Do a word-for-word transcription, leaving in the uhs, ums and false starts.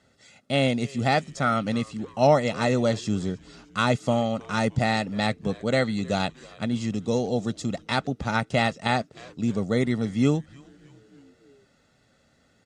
And if you have the time, and if you are an iOS user, iPhone, iPad, MacBook, whatever you got, I need you to go over to the Apple Podcast app, leave a rating review.